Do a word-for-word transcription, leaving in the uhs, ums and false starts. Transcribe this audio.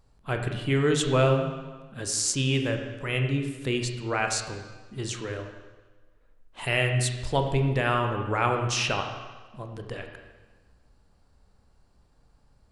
I could hear as well as see that brandy-faced rascal, Israel, hands plumping down a round shot on the deck.